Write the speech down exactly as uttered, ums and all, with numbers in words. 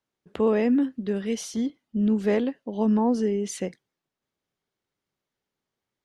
Poèmes, de récits, nouvelles, romans et essais.